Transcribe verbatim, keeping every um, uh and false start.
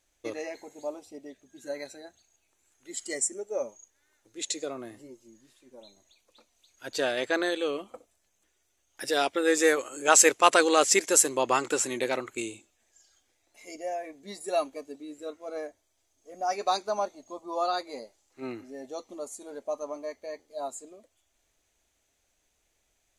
এটাই করতে ভালো, সেটা একটু পিছিয়ে গেছে, বৃষ্টি আসছিল তো, বৃষ্টির কারণে। জি জি বৃষ্টির কারণে। আচ্ছা এখানে হলো, আচ্ছা আপনাদের যে গাছের পাতাগুলা ছিঁড়তেছেন বা ভাঙতেছেন, এটা কারণ কি? এটা বীজ দিলাম খেতে, বীজ দেওয়ার পরে এমনি আগে ভাঙতাম আর কি, কপি হওয়ার আগে যে যত্নটা ছিল, পাতা ভাঙা একটা ছিল,